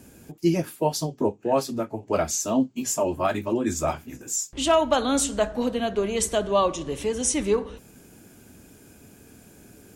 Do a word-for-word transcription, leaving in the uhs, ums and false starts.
o que reforça o propósito da corporação em salvar e valorizar vidas. Já o balanço da Coordenadoria Estadual de Defesa Civil